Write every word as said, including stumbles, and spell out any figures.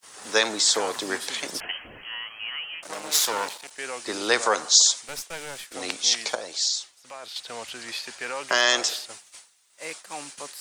Then we saw the repentance. And then we saw deliverance in each case. And